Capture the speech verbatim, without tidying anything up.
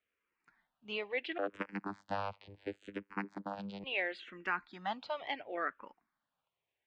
The original technical staff consisted of principal engineers from Documentum and Oracle.